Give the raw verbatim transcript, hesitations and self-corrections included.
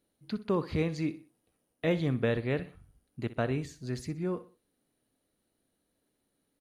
Instituto Henri Ellenberger de París recibió